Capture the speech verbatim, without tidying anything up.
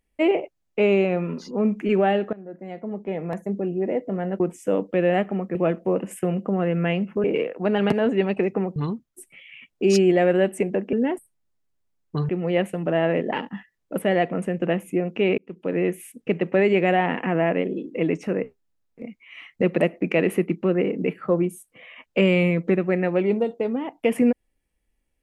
eh, un, igual cuando tenía como que más tiempo libre tomando curso, pero era como que igual por Zoom, como de mindful. eh, bueno, al menos yo me quedé como que, ¿Mm? y la verdad siento que unas ¿Mm? que muy asombrada de la, o sea, la concentración que, que puedes, que te puede llegar a, a dar el, el hecho de, de, de practicar ese tipo de, de hobbies. Eh, pero bueno, volviendo al tema, casi no